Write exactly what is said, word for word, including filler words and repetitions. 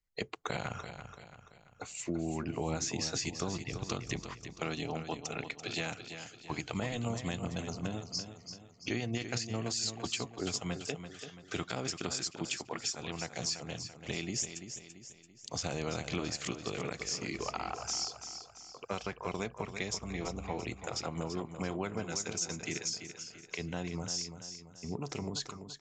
época full oasis, así todo el tiempo, todo el tiempo, pero llegó un punto en el que pues ya un poquito menos, menos, menos, menos. Y hoy en día casi no los escucho, curiosamente, pero cada vez que los escucho porque sale una canción en playlist, o sea, de verdad que lo disfruto, de verdad que sí, digo, ah, recordé por qué son mi banda favorita, o sea, me, me vuelven a hacer sentir eso, que nadie más, ningún otro músico